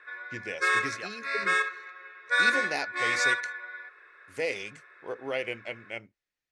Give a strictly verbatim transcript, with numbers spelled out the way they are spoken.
this, because yep. even even that basic vague, right, and, and, and